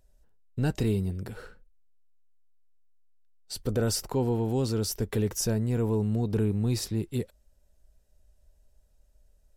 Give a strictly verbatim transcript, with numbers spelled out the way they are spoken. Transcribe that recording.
На тренингах. С подросткового возраста коллекционировал мудрые мысли и